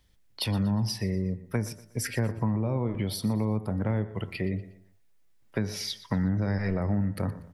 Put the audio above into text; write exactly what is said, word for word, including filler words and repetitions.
Yo no sé, pues es que a ver, por un lado, yo esto no lo veo tan grave porque, pues, fue un mensaje de la Junta.